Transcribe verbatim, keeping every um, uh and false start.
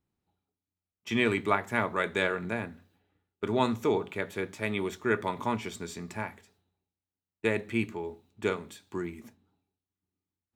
She nearly blacked out right there and then, but one thought kept her tenuous grip on consciousness intact. Dead people don't breathe.